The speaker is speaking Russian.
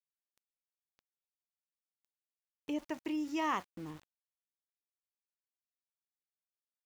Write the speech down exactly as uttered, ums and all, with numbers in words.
Это приятно.